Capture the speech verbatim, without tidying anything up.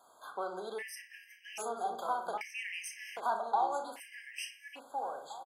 where leaders and Catholic have already forged